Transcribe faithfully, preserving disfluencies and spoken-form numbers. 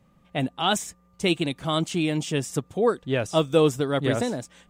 and us taking a conscientious support yes. of those that represent yes. us.